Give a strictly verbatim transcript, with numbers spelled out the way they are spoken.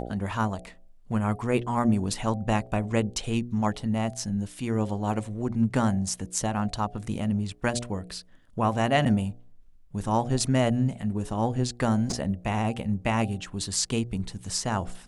under Halleck, when our great army was held back by red tape, martinets, and the fear of a lot of wooden guns that sat on top of the enemy's breastworks, while that enemy, with all his men and with all his guns and bag and baggage, was escaping to the south.